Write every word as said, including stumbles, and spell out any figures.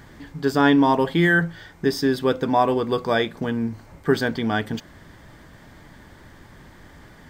design model here. This is what the model would look like when presenting my control.